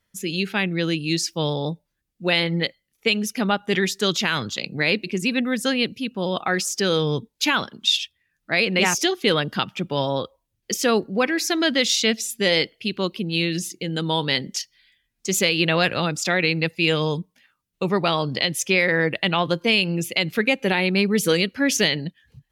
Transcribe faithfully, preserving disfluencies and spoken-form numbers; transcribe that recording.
that you find really useful when things come up that are still challenging, right? Because even resilient people are still challenged, right? And they yeah. still feel uncomfortable. So what are some of the shifts that people can use in the moment to say, you know what, oh, I'm starting to feel overwhelmed and scared and all the things, and forget that I am a resilient person?